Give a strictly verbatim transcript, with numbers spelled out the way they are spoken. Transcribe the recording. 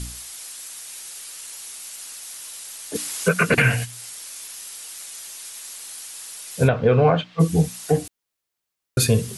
Não, eu não acho que foi por, por assim,